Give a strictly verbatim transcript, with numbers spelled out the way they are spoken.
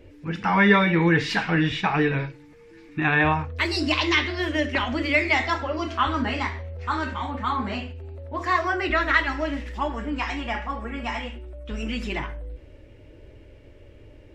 我打完药以后，吓就吓去了，你看吧？俺这眼那都是了不得人了，等会儿我敞个门了，敞个窗户，敞个门，我看我没找咋整，我就跑卫生间去了，跑卫生间里蹲着去了。